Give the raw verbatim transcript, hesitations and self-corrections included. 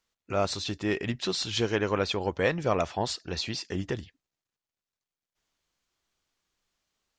La société Ellipsos gérait les relations européennes vers la France, la Suisse et l'Italie.